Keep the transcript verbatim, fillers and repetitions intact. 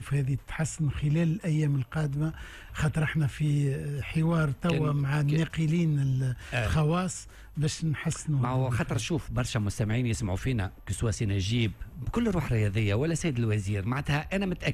هذه تتحسن خلال الأيام القادمة، خاطر احنا في حوار توا مع الناقلين الخواص باش نحسنوا. ما هو خاطر شوف برشا مستمعين يسمعوا فينا كسوا سي نجيب بكل روح رياضية ولا سيد الوزير، معناتها أنا متأكد